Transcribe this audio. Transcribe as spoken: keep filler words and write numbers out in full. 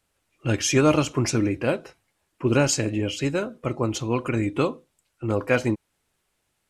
L'acció de responsabilitat podrà ser exercida per qualsevol creditor en el cas d'intervenció.